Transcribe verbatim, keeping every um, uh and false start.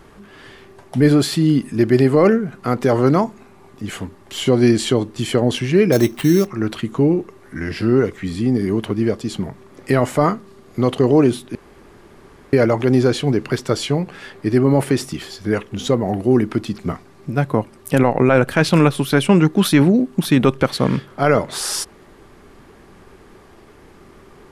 mais aussi les bénévoles intervenants. Ils font sur, des, sur différents sujets, la lecture, le tricot, le jeu, la cuisine et autres divertissements. Et enfin, notre rôle est à l'organisation des prestations et des moments festifs. C'est-à-dire que nous sommes en gros les petites mains. D'accord. Et alors, la, la création de l'association, du coup, c'est vous ou c'est d'autres personnes? Alors,